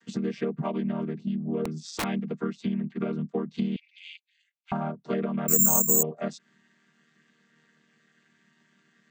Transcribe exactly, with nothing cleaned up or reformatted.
of this show probably know that he was signed to the first team in two thousand fourteen. He uh, played on that inaugural S.